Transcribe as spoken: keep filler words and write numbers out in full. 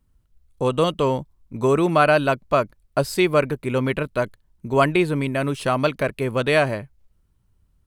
ਉਦੋਂ ਤੋਂ, ਗੋਰੂਮਾਰਾ ਲਗਭਗ ਅੱਸੀ ਵਰਗ ਕਿਲੋਮੀਟਰ ਤੱਕ ਗੁਆਂਢੀ ਜ਼ਮੀਨਾਂ ਨੂੰ ਸ਼ਾਮਲ ਕਰਕੇ ਵਧਿਆ ਹੈ।